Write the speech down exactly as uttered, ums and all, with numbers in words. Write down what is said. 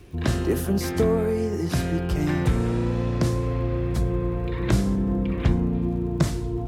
Different story this became.